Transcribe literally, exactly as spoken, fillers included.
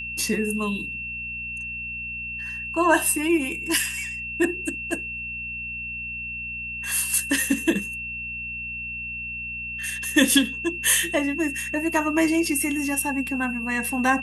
Vocês não. Como assim? É tipo, isso. Eu ficava, mas gente, se eles já sabem que o navio vai afundar,